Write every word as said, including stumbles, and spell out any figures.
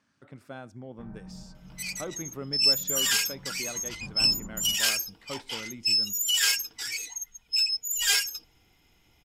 American fans more than this. Hoping for a Midwest show to shake off the allegations of anti-American bias and coastal elitism